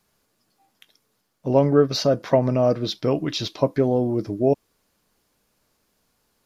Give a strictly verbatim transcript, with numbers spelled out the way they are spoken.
A long riverside promenade was built which is popular with walking.